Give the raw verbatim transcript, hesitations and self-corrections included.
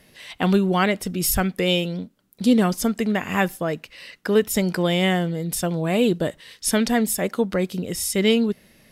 And we want it to be something, you know, something that has like glitz and glam in some way. But sometimes cycle breaking is sitting with